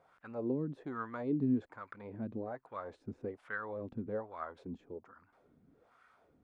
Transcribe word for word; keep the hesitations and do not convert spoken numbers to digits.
And the lords who remained in his company had likewise to say farewell to their wives and children.